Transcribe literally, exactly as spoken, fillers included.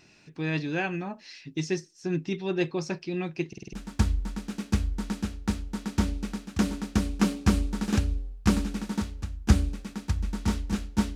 puede ayudar, ¿no? Y ese es un tipo de cosas que uno que tiene.